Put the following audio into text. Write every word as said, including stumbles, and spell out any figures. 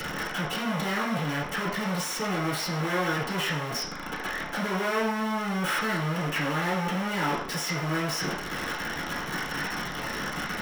I came down here hoping to save some rare editions, but a well-meaning friend dragged me out to see the racing.